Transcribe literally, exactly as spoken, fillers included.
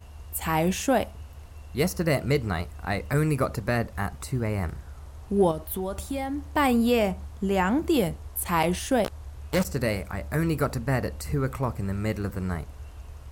才睡。 Yesterday at midnight, I only got to bed at two a m 我昨天半夜两点才睡。 Yesterday, I only got to bed at two o'clock in the middle of the night.